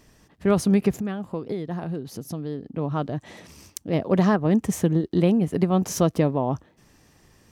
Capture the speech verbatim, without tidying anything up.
För det var så mycket för människor i det här huset som vi då hade. Och det här var inte så länge, det var inte så att jag var